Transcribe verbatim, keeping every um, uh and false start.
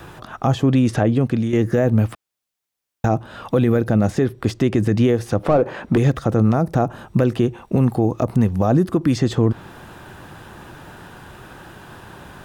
आशूरी ईसाइयों के लिए गैर महफूज था। ओलिवर का न सिर्फ किश्ती के जरिए सफ़र बेहद ख़तरनाक था, बल्कि उनको अपने वालिद को पीछे छोड़